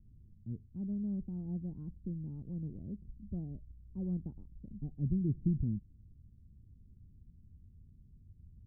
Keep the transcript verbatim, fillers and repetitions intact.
I, I don't know if I'll ever actually not want to work, but I want the option. I, I think there's two points.